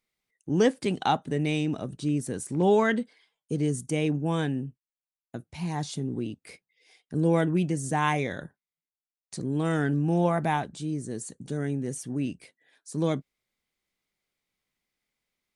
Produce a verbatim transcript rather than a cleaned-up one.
lifting up the name of Jesus. Lord, it is day one of Passion Week. And Lord, we desire to learn more about Jesus during this week. So Lord,